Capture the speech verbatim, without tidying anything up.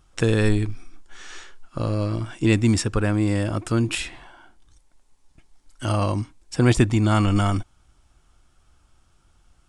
foarte uh, inedit, mi se părea mie atunci. Uh, se numește Din an în an.